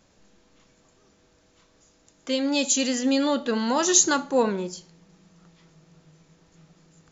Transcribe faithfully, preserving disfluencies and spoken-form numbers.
ты мне через минуту можешь напомнить